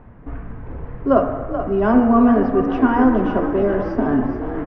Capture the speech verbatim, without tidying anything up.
Look, look, the young woman is with child and shall bear a son.